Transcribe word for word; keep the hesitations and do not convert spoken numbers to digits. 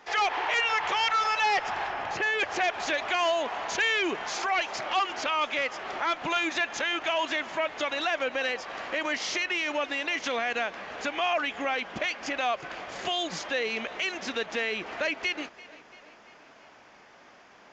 Drop into the corner of the net. Two attempts at goal, two strikes on target, and Blues are two goals in front on eleven minutes. It was Shinnie who won the initial header. Demarai Gray picked it up, full steam into the D. They didn't.